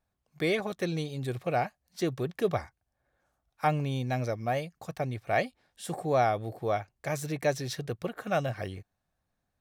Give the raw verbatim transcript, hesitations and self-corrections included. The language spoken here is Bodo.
बे ह'टेलनि इनजुरफोरा जोबोद गोबा। आंनि नांजाबनाय खथानिफ्राय सुखुवा-बुखुवा गाज्रि-गाज्रि सोदोबफोर खोनानो हायो।